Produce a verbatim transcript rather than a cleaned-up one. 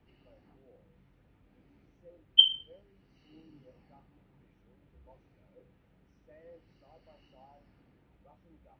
side by side, Russian government.